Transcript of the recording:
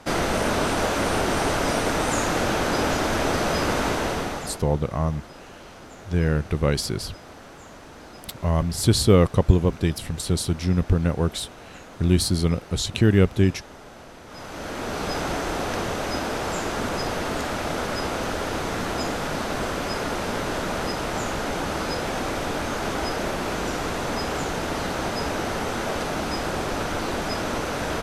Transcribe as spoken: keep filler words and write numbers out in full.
installed on their devices. Um, CISA, a couple of updates from CISA. Juniper Networks releases an, a security update.